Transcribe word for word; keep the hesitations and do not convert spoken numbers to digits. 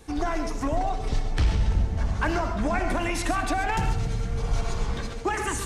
Ninth floor? And not one police car turn up? Where's the